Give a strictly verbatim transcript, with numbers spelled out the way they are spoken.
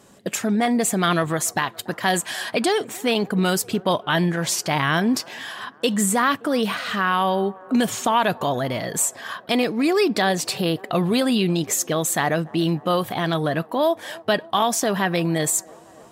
a tremendous amount of respect, because I don't think most people understand exactly how methodical it is. And it really does take a really unique skill set of being both analytical, but also having this